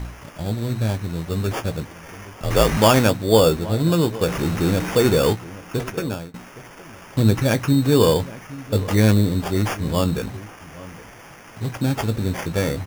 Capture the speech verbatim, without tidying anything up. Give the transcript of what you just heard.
all the way back in November seventh. Now that lineup was, if all middle clickers doing a Play-Doh, just tonight, when the catching duo of Jeremy and Jason London. Let's match it up against today.